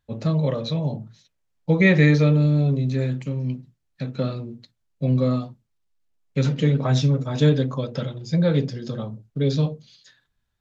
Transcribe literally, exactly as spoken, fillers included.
못한 거라서 거기에 대해서는 이제 좀 약간 뭔가 계속적인 관심을 가져야 될 것 같다라는 생각이 들더라고. 그래서